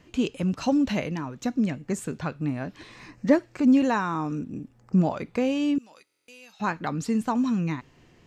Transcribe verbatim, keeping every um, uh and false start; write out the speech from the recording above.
thì em không thể nào chấp nhận cái sự thật này. Rất như là mỗi cái, mỗi cái hoạt động sinh sống hàng ngày